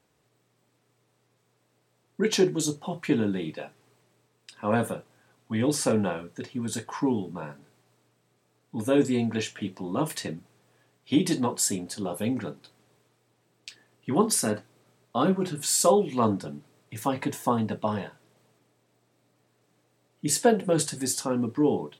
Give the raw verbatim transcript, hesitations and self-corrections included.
Richard was a popular leader. However, we also know that he was a cruel man. Although the English people loved him, he did not seem to love England. He once said, "I would have sold London if I could find a buyer." He spent most of his time abroad,